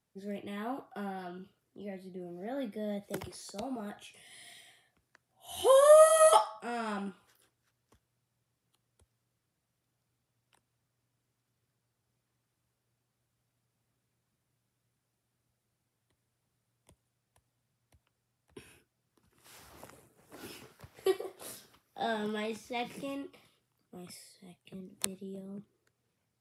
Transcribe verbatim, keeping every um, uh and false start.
right now. Um, you guys are doing really good. Thank you so much. um, uh, my second, my second video.